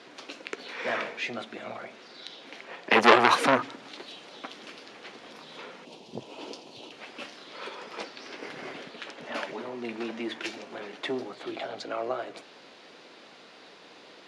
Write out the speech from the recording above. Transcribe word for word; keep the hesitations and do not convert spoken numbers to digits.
She must be hungry. Elle doit avoir faim. Now, we only meet these people maybe two or three times in our lives.